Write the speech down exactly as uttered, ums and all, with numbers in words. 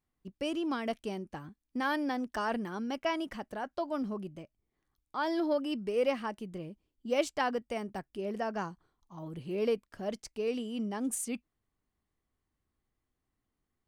Repair ಮಾಡಕ್ಕೆ ಅಂತ ನಾನ್ ನನ್ ಕಾರ್‌ನ ಮೆಕ್ಯಾನಿಕ್ ಹತ್ರ ತಗೊಂಡ್ ಹೋಗಿದ್ದೆ. ಅಲ್ಲ್ ಹೋಗಿ ಬೇರೆ ಹಾಕಿದ್ರೆ ಎಷ್ಟ್ ಆಗತ್ತೆ ಅಂತ ಕೇಳ್ದಾಗ ಅವ್ರ್ ಹೇಳಿದ್ ಖರ್ಚ್ ಕೇಳಿ ನಂಗ್ ಸಿಟ್